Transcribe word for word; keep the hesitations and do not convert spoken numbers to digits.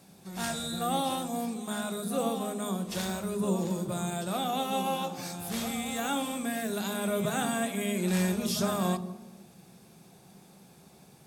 اللهم ارزقنا درب و بلا في يوم الأربعين إن شاء